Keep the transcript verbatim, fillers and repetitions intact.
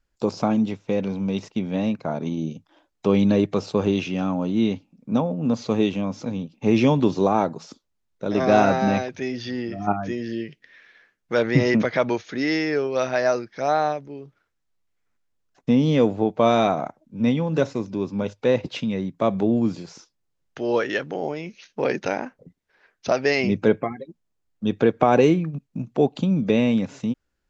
Tô saindo de férias no mês que vem, cara, e tô indo aí pra sua região aí. Não na sua região, assim, região dos lagos, tá ligado, né? Ah, entendi, Ai, entendi. Vai vir aí pra Cabo Frio, Arraial do Cabo. sim, eu vou pra nenhum dessas duas, mas pertinho aí, pra Búzios. Pô, aí é bom, hein? Pô, aí tá, tá Me bem. preparei, me preparei um um pouquinho bem, assim.